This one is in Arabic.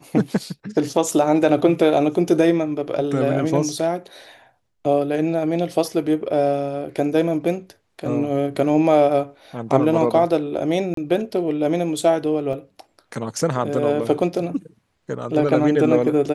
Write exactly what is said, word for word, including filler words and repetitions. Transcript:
في الفصل عندي، انا كنت انا كنت دايما ببقى انت من الامين الفصل؟ المساعد. اه، لان امين الفصل بيبقى كان دايما بنت. اه، كان كانوا هما عندنا عاملينها المرة ده قاعدة، الامين بنت والامين المساعد هو الولد. كانوا عكسينها عندنا آه، والله. فكنت انا. كان لا، عندنا كان الأمين إلا عندنا ولد. كده.